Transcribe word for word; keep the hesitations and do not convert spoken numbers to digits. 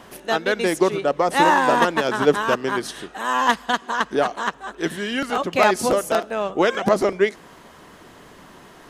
the and ministry. Then they go to the bathroom, ah. the money has left the ministry. Yeah. If you use it okay, to buy soda, no. when a person drinks